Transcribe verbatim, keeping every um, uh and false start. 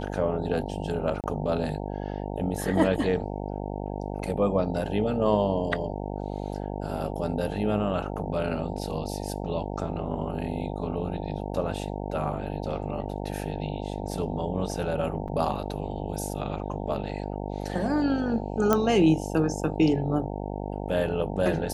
cercavano di raggiungere l'arcobaleno, e mi sembra che, che poi quando arrivano uh, quando arrivano all'arcobaleno, non so, si sbloccano i colori di tutta la città e ritornano tutti felici. Insomma, uno se l'era rubato questo arcobaleno. Ah, non ho mai visto questo film. Bello, bello.